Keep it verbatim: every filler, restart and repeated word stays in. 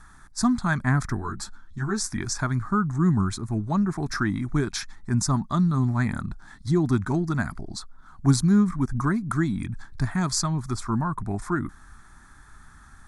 Sometime afterwards, Eurystheus, having heard rumors of a wonderful tree which, in some unknown land, yielded golden apples, was moved with great greed to have some of this remarkable fruit.